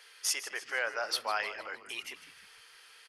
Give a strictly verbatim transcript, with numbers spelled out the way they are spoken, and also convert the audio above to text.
See, to be fair, that's why about eighty